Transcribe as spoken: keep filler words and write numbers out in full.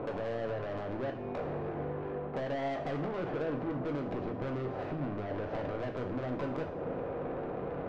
de la Navidad. Para Ainhoa será el tiempo en el que se pone fin a los relatos melancólicos